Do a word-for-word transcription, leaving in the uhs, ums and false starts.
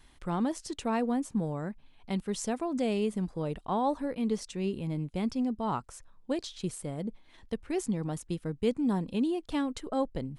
promised to try once more, and for several days employed all her industry in inventing a box, which, she said, the prisoner must be forbidden on any account to open.